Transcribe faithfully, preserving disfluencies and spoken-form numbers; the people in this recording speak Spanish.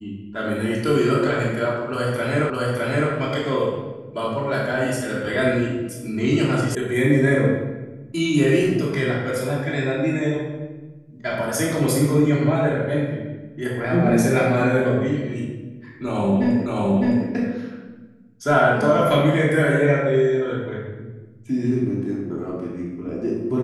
Y también he visto videos que la gente va, por- los extranjeros, los extranjeros más que todo, van por la calle y se le pegan ni- niños así, se piden dinero. Y he visto que las personas que les dan dinero, aparecen como cinco niños más de repente, y después aparecen las madres de los niños. Y no, no. O sea, toda la familia entera llega a pedir dinero después. Sí, se metió con la película. Ye-